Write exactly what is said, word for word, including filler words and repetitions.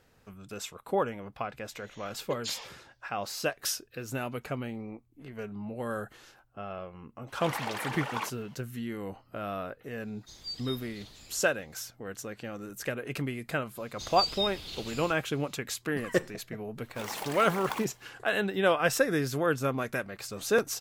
of this recording of a podcast directed by, as far as how sex is now becoming even more um, uncomfortable for people to, to view uh, in movie settings, where it's like, you know, it's got a, it can be kind of like a plot point, but we don't actually want to experience with these people because for whatever reason, and you know, I say these words and I'm like, that makes no sense.